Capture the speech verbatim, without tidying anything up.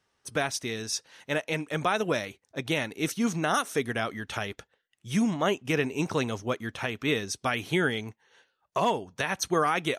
best is, and, and, and by the way, again, if you've not figured out your type, you might get an inkling of what your type is by hearing, oh, that's where I get